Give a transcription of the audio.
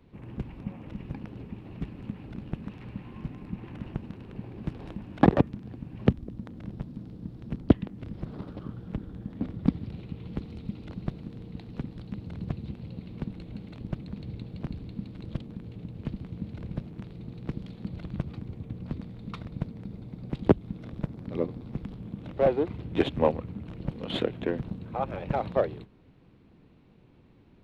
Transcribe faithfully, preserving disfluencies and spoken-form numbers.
Hello? President? Just a moment. No, Secretary. Hi, how are you?